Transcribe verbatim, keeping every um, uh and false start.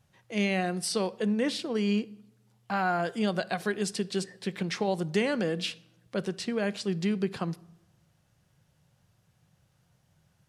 And so initially, uh, you know, the effort is to just to control the damage, but the two actually do become